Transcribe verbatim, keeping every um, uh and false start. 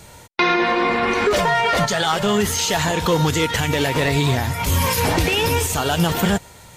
जला दो इस शहर को, मुझे ठंड लग रही है। साला नफरत